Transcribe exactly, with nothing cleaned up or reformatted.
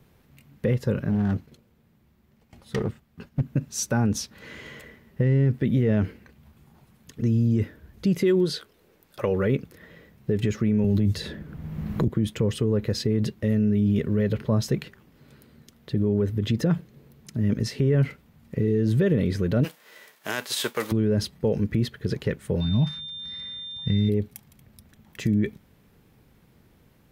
better in a sort of stance. Uh, but yeah, the details are alright. They've just remoulded Goku's torso, like I said, in the redder plastic to go with Vegeta. Um, his hair is very nicely done. I had to super glue this bottom piece because it kept falling off uh, to